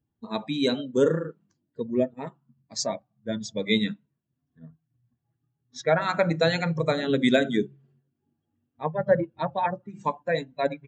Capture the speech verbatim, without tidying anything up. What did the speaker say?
api yang berkebulan asap dan sebagainya. Nah, sekarang akan ditanyakan pertanyaan lebih lanjut. Apa tadi? Apa arti fakta yang tadi